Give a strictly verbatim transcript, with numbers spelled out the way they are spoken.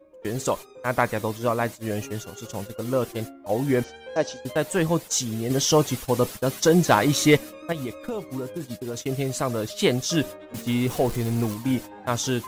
选手。那大家都知道赖志源选手是从这个乐天桃园，那其实在最后几年的时候其实投的比较挣扎一些，那也克服了自己这个先天上的限制以及后天的努力，那是